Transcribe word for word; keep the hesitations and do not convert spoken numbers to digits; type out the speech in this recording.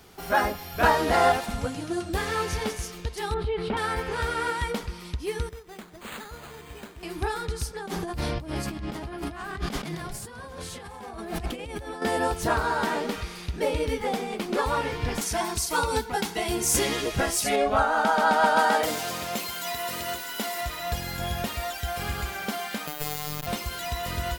Right, right, left. Well, you move mountains, but don't you try to climb. You like the sound you run just know the words you never rhyme. And I'm so sure if I gave them a little time, maybe they'd ignore it, press fast forward, but they simply press rewind.